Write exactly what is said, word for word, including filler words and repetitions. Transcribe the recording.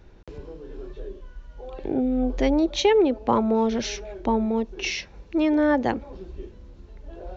да ничем не поможешь помочь не надо